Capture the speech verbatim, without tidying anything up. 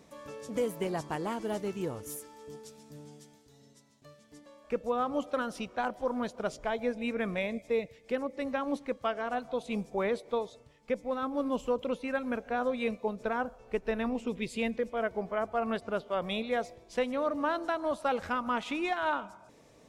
Desde la palabra de Dios. Que podamos transitar por nuestras calles libremente, que no tengamos que pagar altos impuestos, que podamos nosotros ir al mercado y encontrar que tenemos suficiente para comprar para nuestras familias. Señor, mándanos al Hamashiach.